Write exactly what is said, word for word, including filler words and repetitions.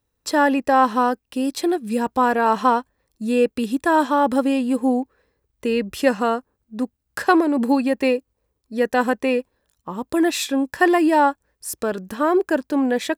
चालिताः केचन व्यापाराः ये पिहिताः भवेयुः तेभ्यः दुःखम् अनुभूयते, यतः ते आपणशृङ्खलया स्पर्धां कर्तुं न शक्नुवन्ति।